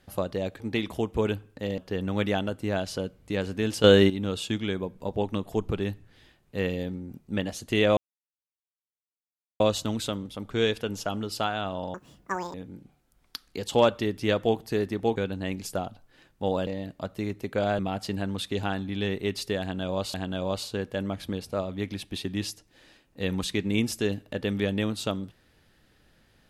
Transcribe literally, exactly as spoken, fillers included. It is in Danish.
for at det er en del krudt på det. At øh, nogle af de andre, de har altså, de har altså deltaget i noget cykelløb og, og brugt noget krudt på det. Øh, men altså det er jo også nogen, som, som kører efter den samlede sejr, og øh, jeg tror, at det, de har brugt, de har brugt den her enkeltstart, hvor at, øh, og det, det gør, at Martin han måske har en lille edge der. Han er jo også, han er jo også Danmarksmester og virkelig specialist. Øh, måske den eneste af dem, vi har nævnt, som